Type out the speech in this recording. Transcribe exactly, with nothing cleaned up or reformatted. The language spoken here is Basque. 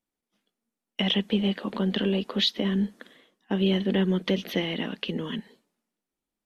Errepideko kontrola ikustean, abiadura moteltzea erabaki nuen.